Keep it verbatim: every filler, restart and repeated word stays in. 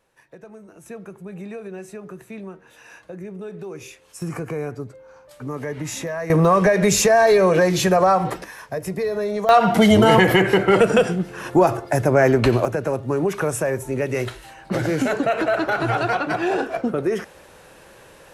Это мы на съемках в Могилеве, на съемках фильма «Грибной дождь». Смотри, какая я тут много обещаю, много обещаю, женщина-вамп. А теперь она и не вамп, и не нам. Вот, это моя любимая. Вот это вот мой муж, красавец, негодяй. Вот видишь?